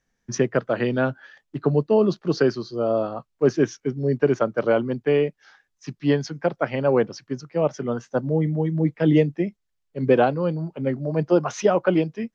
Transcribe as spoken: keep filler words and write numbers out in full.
de Cartagena y como todos los procesos, uh, pues es, es muy interesante. Realmente, si pienso en Cartagena, bueno, si pienso que Barcelona está muy, muy, muy caliente en verano, en, un, en algún momento demasiado caliente,